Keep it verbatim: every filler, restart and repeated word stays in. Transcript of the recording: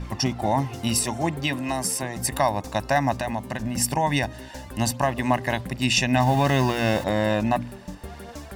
Почуйко. І сьогодні в нас цікава така тема, тема Придністров'я. Насправді в маркерах подій ще не говорили е, на